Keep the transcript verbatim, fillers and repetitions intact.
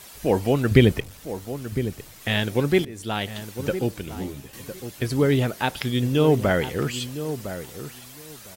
for vulnerability. For vulnerability. And vulnerability is like vulnerability the open wound. Like the open it's where you have absolutely no barriers. Absolutely no barriers.